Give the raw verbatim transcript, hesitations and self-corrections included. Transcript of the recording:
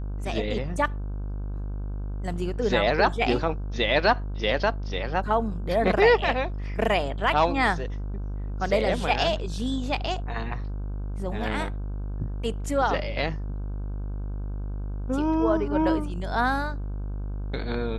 Rẻ, rẻ thì chắc. Làm gì có từ nào? Rẻ rách được không? Rẻ rách, rẻ rách, rẻ rách. Không, đấy là rẻ. Rẻ rách không, nha. Rẻ, còn đây là rẽ, G rẽ. À. Giống ngã. À. Tịt chưa? Rẻ. Chịu thua đi còn đợi gì nữa. Ừ.